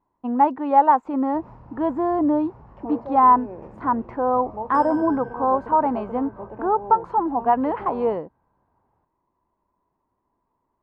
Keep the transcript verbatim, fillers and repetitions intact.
मेंनाय गैयालासेनो गोजोनै बिगियान, सानथौ आरो मुलुगखौ सावरायनायजों गोबां सम हगारनो हायो।